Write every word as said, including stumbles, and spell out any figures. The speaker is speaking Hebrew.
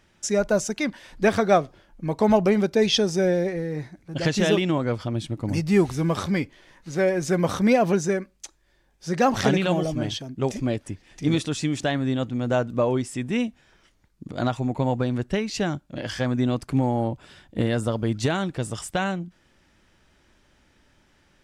עשיית העסקים. דרך אגב, מקום ארבעים ותשע זה... אחרי שעלינו אגב חמש מקומות. בדיוק, זה מחמיא. זה, זה מחמיא, אבל זה, זה גם חלק מהעולם הישן. אני לא הוחמאתי. אם יש שלושים ושתיים מדינות במדד ב-או אי סי די, אנחנו במקום ארבעים ותשע, אחרי מדינות כמו אזרבייג'אן, קזחסטן.